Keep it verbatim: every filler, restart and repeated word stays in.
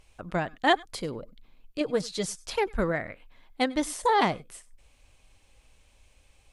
brought up to it. It was just temporary. And besides,